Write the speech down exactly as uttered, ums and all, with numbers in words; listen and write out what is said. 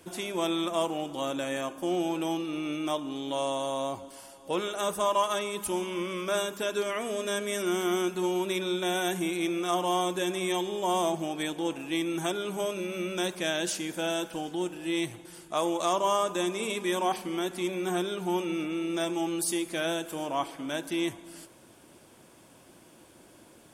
والأرض ليقولن الله قل أفرأيتم ما تدعون من دون الله إن أرادني الله بضر هل هن كاشفات ضره أو أرادني برحمة هل هن ممسكات رحمته